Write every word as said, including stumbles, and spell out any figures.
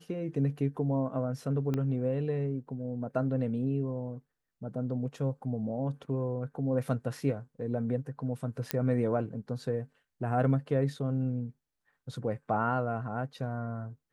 y tienes que ir como avanzando por los niveles y como matando enemigos, matando muchos como monstruos, es como de fantasía, el ambiente es como fantasía medieval, entonces las armas que hay son, no sé, pues espadas, hachas,